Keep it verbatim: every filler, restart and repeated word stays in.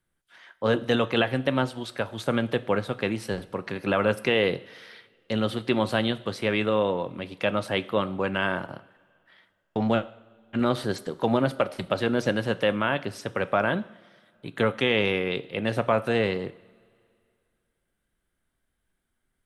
o de, de lo que la gente más busca, justamente por eso que dices, porque la verdad es que en los últimos años, pues sí ha habido mexicanos ahí con buena, con buenos, este, con buenas participaciones en ese tema, que se preparan, y creo que en esa parte